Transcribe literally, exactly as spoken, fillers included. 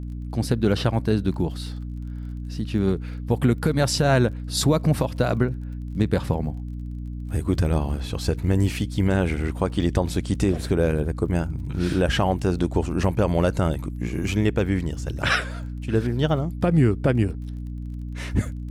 concept de la charentaise de course, si tu veux, pour que le commercial soit confortable mais performant. Écoute, alors, sur cette magnifique image, je crois qu'il est temps de se quitter, parce que la, la, la, la charentaise de course, j'en perds mon latin, écoute, je, je ne l'ai pas vu venir, celle-là. Tu l'as vu venir, Alain ? Pas mieux, pas mieux.